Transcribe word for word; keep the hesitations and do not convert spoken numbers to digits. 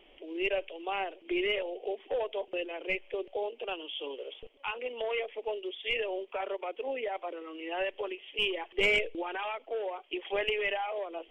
pudiera tomar video o fotos del arresto contra nosotros. Ángel Moya fue conducido en un carro patrulla para la unidad de policía de Guanabacoa y fue liberado a las